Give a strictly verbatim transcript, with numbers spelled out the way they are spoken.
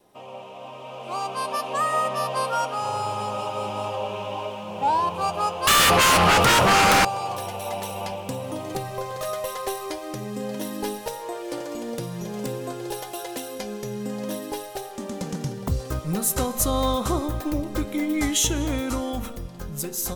Նստածահակ մոտ գիշերով ձեզ